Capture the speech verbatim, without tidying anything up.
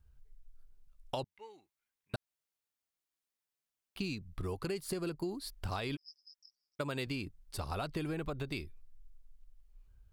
అబ్బో! నాకి బ్రోకరేజ్ సేవలకు స్థాయిలో ఉండమనేది చాలా తెలివైన పద్ధతి.